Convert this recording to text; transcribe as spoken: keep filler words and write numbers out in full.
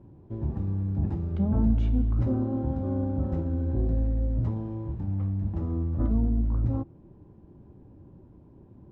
Don't you cry, don't cry.